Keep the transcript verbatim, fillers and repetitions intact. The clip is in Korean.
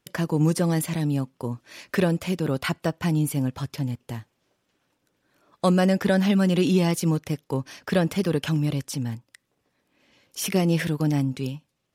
하고 무정한 사람이었고 그런 태도로 답답한 인생을 버텨냈다. 엄마는 그런 할머니를 이해하지 못했고 그런 태도를 경멸했지만 시간이 흐르고 난 뒤